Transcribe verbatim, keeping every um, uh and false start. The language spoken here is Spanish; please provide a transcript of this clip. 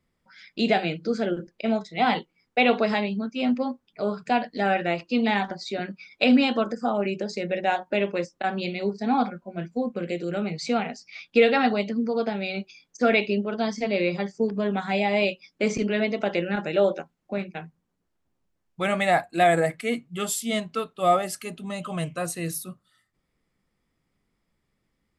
y también tu salud emocional. Pero pues al mismo tiempo, Oscar, la verdad es que la natación es mi deporte favorito, sí es verdad, pero pues también me gustan otros, como el fútbol, que tú lo mencionas. Quiero que me cuentes un poco también sobre qué importancia le ves al fútbol más allá de, de simplemente patear una pelota. Cuéntame. Bueno, mira, la verdad es que yo siento, toda vez que tú me comentas esto,